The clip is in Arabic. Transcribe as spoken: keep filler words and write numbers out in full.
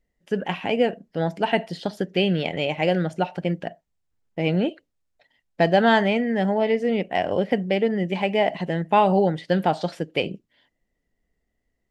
تبقى حاجة في مصلحة الشخص التاني، يعني هي حاجة لمصلحتك انت. فاهمني؟ فده معناه ان هو لازم يبقى واخد باله ان دي حاجة هتنفعه هو، مش هتنفع الشخص التاني.